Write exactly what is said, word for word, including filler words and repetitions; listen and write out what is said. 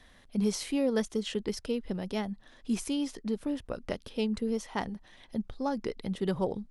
In his fear lest it should escape him again, he seized the first book that came to his hand and plugged it into the hole.